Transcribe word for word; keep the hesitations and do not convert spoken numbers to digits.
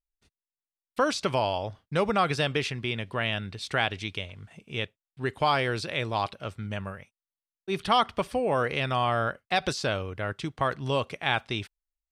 First of all, Nobunaga's ambition being a grand strategy game, it requires a lot of memory. We've talked before in our episode, our two-part look at the